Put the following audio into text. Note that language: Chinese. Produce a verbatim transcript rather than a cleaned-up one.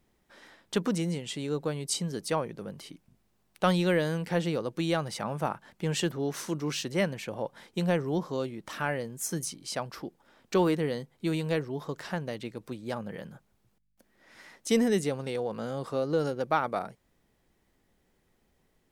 这不仅仅是一个关于亲子教育的问题。当一个人开始有了不一样的想法，并试图付诸实践的时候，应该如何与他人、自己相处？周围的人又应该如何看待这个不一样的人呢？今天的节目里，我们和乐乐的爸爸